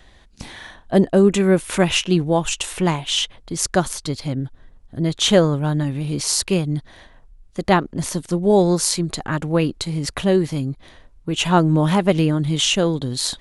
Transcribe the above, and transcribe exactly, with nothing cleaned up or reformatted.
An odour of freshly washed flesh disgusted him, and a chill ran over his skin. The dampness of the walls seemed to add weight to his clothing, which hung more heavily on his shoulders.